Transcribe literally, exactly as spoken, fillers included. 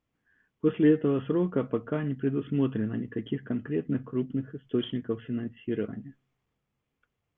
После этого срока пока не предусмотрено никаких конкретных крупных источников финансирования.